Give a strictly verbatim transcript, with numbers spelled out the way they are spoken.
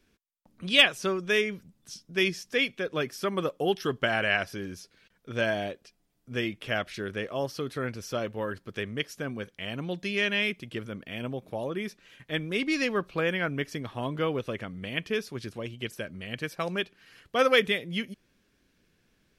Yeah, so they they state that like some of the ultra badasses that they capture, they also turn into cyborgs, but they mix them with animal D N A to give them animal qualities. And maybe they were planning on mixing Hongo with like a mantis, which is why he gets that mantis helmet. By the way, Dan, you